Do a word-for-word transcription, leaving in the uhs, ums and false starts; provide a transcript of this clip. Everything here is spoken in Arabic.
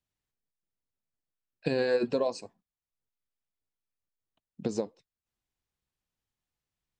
آه، دراسة. بالظبط.